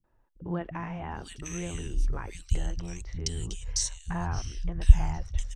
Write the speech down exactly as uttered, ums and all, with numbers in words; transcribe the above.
what I have really like dug into um, in the past